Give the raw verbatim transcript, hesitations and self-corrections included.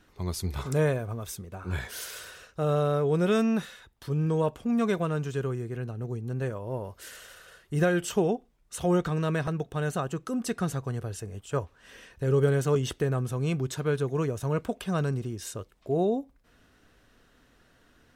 반갑습니다. 네, 반갑습니다. 네. 어, 오늘은 분노와 폭력에 관한 주제로 얘기를 나누고 있는데요. 이달 초 서울 강남의 한복판에서 아주 끔찍한 사건이 발생했죠. 대로변에서 이십 대 남성이 무차별적으로 여성을 폭행하는 일이 있었고